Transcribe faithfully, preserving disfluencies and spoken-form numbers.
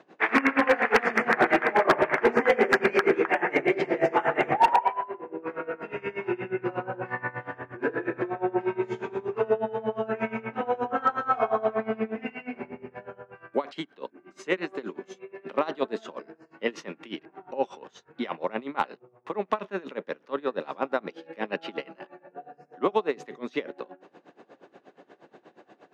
Guachito, seres de luz, rayo de sol, el sentir, ojos y amor animal fueron parte del repertorio de la banda mexicana chilena. Luego de este concierto,